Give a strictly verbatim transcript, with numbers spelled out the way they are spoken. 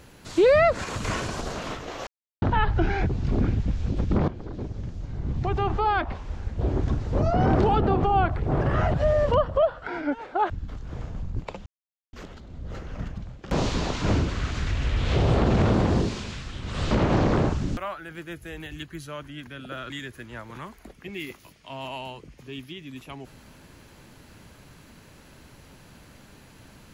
What the fuck? What the fuck? Però le vedete negli episodi del... lì le teniamo, no? Quindi ho dei video, diciamo...